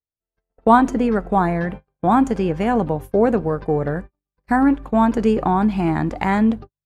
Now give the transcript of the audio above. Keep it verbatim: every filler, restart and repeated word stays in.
quantity required, quantity available for the work order, current quantity on hand, and